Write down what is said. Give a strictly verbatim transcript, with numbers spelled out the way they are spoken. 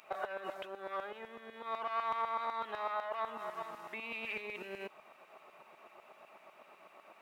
عمران رب